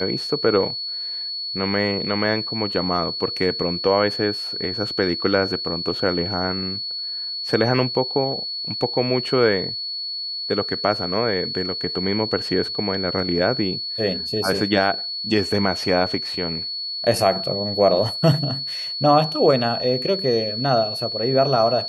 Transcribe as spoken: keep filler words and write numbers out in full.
he visto, pero no me, no me dan como llamado, porque de pronto a veces esas películas de pronto se alejan, se alejan un poco, un poco mucho de, de lo que pasa, ¿no? De, de lo que tú mismo percibes como en la realidad y Sí, sí, a sí. veces ya, ya es demasiada ficción. Exacto, concuerdo. No, está buena. Eh, creo que nada, o sea, por ahí verla ahora